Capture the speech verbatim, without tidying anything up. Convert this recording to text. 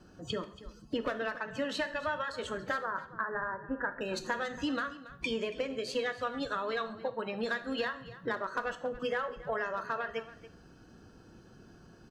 Y cuando la canción se acababa, se soltaba a la chica que estaba encima y depende si era tu amiga o era un poco enemiga tuya, la bajabas con cuidado o la bajabas de...